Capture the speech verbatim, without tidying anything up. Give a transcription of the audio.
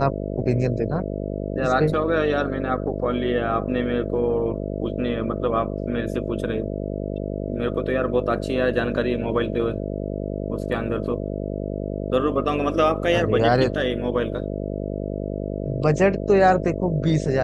आप ओपिनियन देना यार, इस पे। अच्छा हो गया यार, मैंने आपको कॉल लिया, आपने मेरे को पूछने मतलब आप मेरे से पूछ रहे। मेरे को तो यार बहुत अच्छी यार जानकारी है मोबाइल के उसके अंदर, तो जरूर बताऊंगा। मतलब आपका यार अरे बजट यार, कितना है मोबाइल का? बजट तो यार देखो बीस हजार